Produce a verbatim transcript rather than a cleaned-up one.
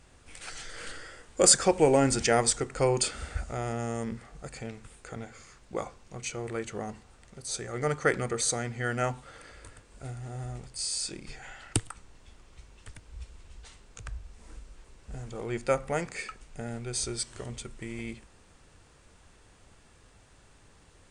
Well, that's a couple of lines of JavaScript code. Um, I can kind of, well, I'll show it later on. Let's see, I'm going to create another sign here now. Uh, let's see. And I'll leave that blank. And this is going to be